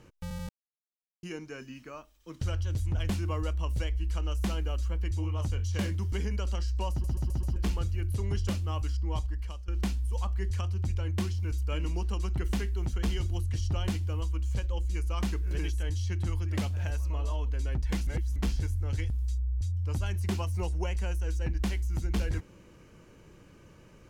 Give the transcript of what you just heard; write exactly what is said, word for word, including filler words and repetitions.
hier in der Liga und klatsch jetzt ein Silber-Rapper weg. Wie kann das sein, da hat Traffic wohl was erzählt? Du behinderter Spaß, hätte man dir Zunge statt Nabelschnur abgekattet. So abgekattet wie dein Durchschnitt. Deine Mutter wird gefickt und für Ehebrust gesteinigt. Danach wird Fett auf ihr Sarg gepisst. Wenn ich deinen Shit höre, Digga, pass mal out, denn dein Text ist ein beschissener Red. Das einzige, was noch wacker ist als deine Texte, sind deine